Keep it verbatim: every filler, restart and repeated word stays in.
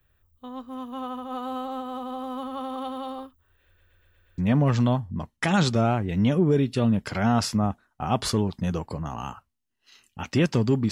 Nemožno, no každá je neuveriteľne krásna a absolútne dokonalá. A tieto duby